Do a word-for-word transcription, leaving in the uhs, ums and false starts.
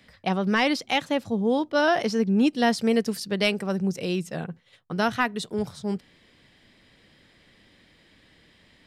Ja, wat mij dus echt heeft geholpen... is dat ik niet last minute hoef te bedenken wat ik moet eten. Want dan ga ik dus ongezond...